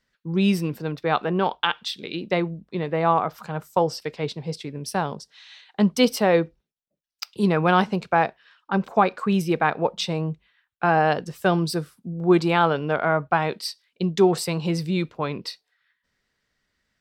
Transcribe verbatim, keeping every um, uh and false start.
reason for them to be up. They're not actually, they, you know, they are a kind of falsification of history themselves. And ditto, you know, when I think about, I'm quite queasy about watching uh, the films of Woody Allen that are about endorsing his viewpoint.